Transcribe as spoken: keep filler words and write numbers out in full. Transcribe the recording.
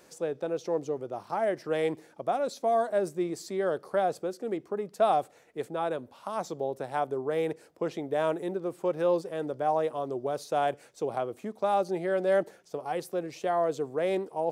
Isolated thunderstorms over the higher terrain, about as far as the Sierra Crest, but it's going to be pretty tough, if not impossible, to have the rain pushing down into the foothills and the valley on the west side. So we'll have a few clouds in here and there, some isolated showers of rain all